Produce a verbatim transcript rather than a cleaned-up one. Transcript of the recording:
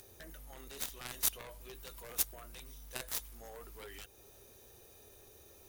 On this line, stop with the corresponding text mode version.